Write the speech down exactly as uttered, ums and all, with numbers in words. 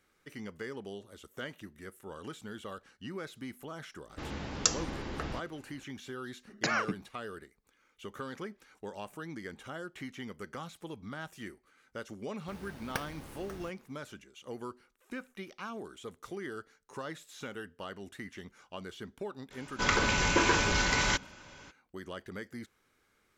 Making available as a thank you gift for our listeners are U S B flash drives loaded with the Bible teaching series in their entirety. So currently, we're offering the entire teaching of the Gospel of Matthew. That's one hundred nine full-length messages, over fifty hours of clear, Christ-centered Bible teaching on this important introduction. We'd like to make these